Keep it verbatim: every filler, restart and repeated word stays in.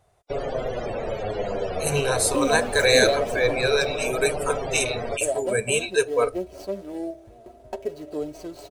En la zona crea la Feria del Libro Infantil y Juvenil de Puerto Rico.